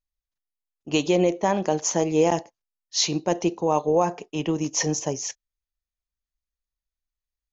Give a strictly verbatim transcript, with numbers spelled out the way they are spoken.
Gehienetan galtzaileak, sinpatikoagoak iruditzen zaizkit.